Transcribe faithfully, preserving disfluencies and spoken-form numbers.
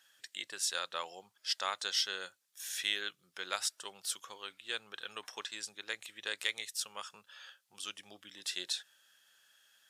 geht es ja darum, statische Fehlbelastungen zu korrigieren, mit Endoprothesen Gelenke wieder gängig zu machen, um so die Mobilität